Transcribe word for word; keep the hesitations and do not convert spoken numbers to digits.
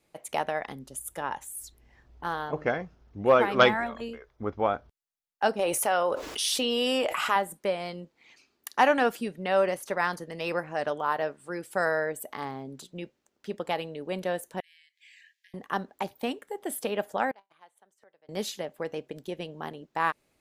get together and discuss. Um, okay. What, primarily, like, with what? Okay, so she has been, I don't know if you've noticed around in the neighborhood, a lot of roofers and new people getting new windows put in. And um, I think that the state of Florida has some sort of initiative where they've been giving money back